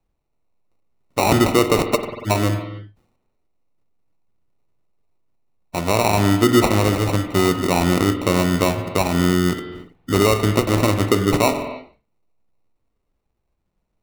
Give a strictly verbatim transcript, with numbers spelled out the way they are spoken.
عندي ثلاثة نعمل عبارة عن فيديو سمرايزيشن كود، يعني ايه الكلام ده؟ يعني دلوقتي انت مثلا في الكود بتاعك